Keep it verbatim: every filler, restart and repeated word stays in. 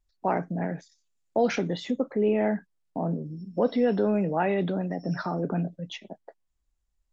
partners all should be super clear on what you're doing, why you're doing that, and how you're going to achieve it.